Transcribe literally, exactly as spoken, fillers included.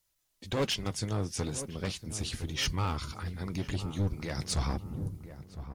Die deutschen Nationalsozialisten rächten sich für die Schmach, einen angeblichen Juden geehrt zu haben.